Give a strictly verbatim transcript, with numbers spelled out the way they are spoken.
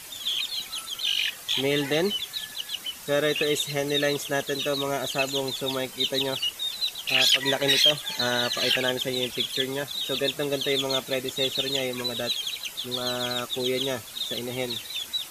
Male din. Pero ito is henny lines natin to mga asabong. So makikita nyo uh, paglaki nito. Uh, pakita namin sa inyo yung picture nya. So ganitong ganito yung mga predecessor nya, yung mga dat, mga kuya nya sa inahin.